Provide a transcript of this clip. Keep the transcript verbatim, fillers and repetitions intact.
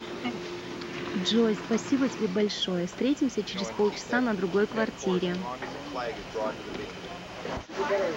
Джой, спасибо тебе большое. Встретимся через полчаса на другой квартире.